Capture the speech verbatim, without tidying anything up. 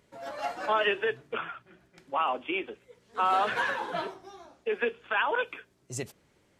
Uh, is it... Wow, Jesus. Uh, is it phallic? Is it...